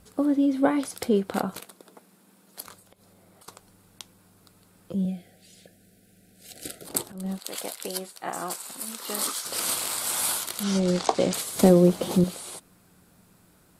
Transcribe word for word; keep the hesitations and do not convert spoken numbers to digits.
Oh, these rice paper. Yes. I'm going to get these out and just move this so we can